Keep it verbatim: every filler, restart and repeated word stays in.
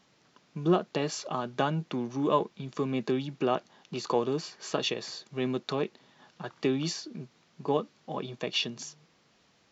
blood tests are done to rule out inflammatory blood disorders such as rheumatoid arthritis gout or infections